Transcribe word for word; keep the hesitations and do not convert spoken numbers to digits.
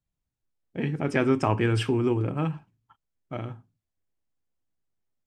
哎，大家就找别的出路了啊。呃